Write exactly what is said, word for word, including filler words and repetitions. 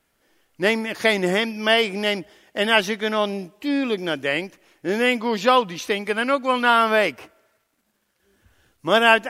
Neem geen hemd mee. Neem... En als ik er nog natuurlijk naar denk, dan denk ik, hoezo, die stinken dan ook wel na een week. Maar uit,